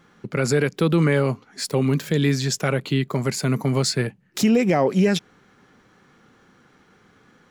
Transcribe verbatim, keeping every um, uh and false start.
O prazer é todo meu. Estou muito feliz de estar aqui conversando com você. Que legal. E a